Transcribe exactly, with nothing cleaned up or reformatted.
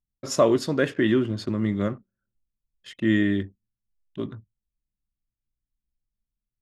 Saúde são dez períodos, né, se eu não me engano. Acho que toda